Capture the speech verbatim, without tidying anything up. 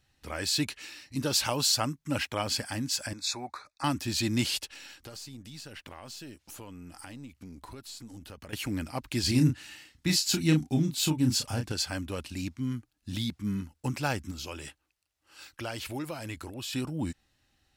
dreißig in das Haus Sandner Straße eins einzog, ahnte sie nicht, dass sie in dieser Straße, von einigen kurzen Unterbrechungen abgesehen, bis zu ihrem Umzug ins Altersheim dort leben, lieben und leiden solle. Gleichwohl war eine große Ruhe